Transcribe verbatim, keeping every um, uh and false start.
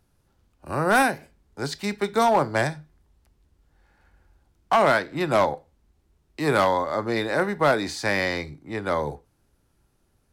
All right. Let's keep it going, man. All right. You know, you know, I mean, everybody's saying, you know,